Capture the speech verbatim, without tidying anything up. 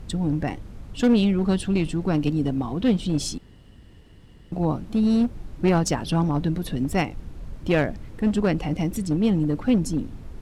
中文版，说明如何处理主管给你的矛盾讯息。过第一，不要假装矛盾不存在；第二，跟主管谈谈自己面临的困境；